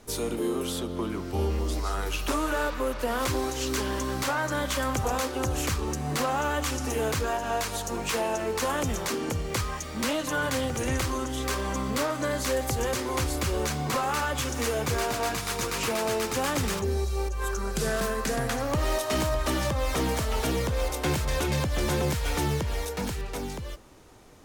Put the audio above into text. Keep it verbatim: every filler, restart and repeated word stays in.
Сорвешься по-любому, знаешь. Дура, потому что по ночам подушку плачет и опять скучает о нем. Не звони, ты пусто, но на сердце пусто. Плачет и опять скучает о нем. Скучает о нем.